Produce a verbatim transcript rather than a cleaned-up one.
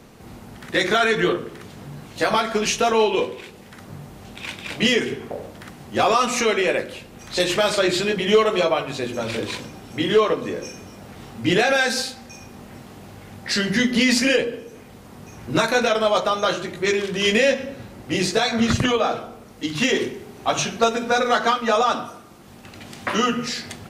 Tekrar ediyorum. Kemal Kılıçdaroğlu bir, yalan söyleyerek seçmen sayısını biliyorum, yabancı seçmen sayısını biliyorum diye. Bilemez. Çünkü gizli. Ne kadarına vatandaşlık verildiğini bizden gizliyorlar. İki, açıkladıkları rakam yalan. Üç,